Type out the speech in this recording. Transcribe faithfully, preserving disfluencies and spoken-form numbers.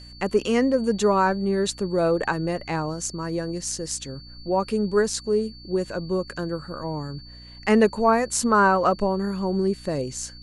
At the end of the drive nearest the road, I met Alice, my youngest sister, walking briskly with a book under her arm, and a quiet smile upon her homely face.